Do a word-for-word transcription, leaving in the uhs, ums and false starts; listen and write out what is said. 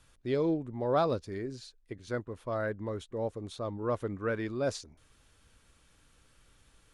The old moralities exemplified most often some rough and ready lesson.